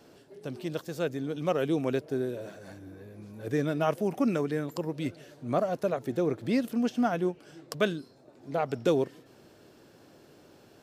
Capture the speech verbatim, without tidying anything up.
التمكين الاقتصادي المرأة اليوم ولات هذا نعرفوه كلنا ولينا نقروا به، المرأة تلعب في دور كبير في المجتمع اليوم، قبل لعب الدور